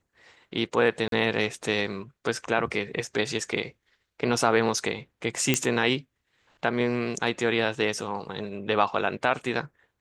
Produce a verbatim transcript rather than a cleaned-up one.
y puede tener, este, pues claro que especies que, que no sabemos que, que existen ahí. También hay teorías de eso en- debajo de la Antártida.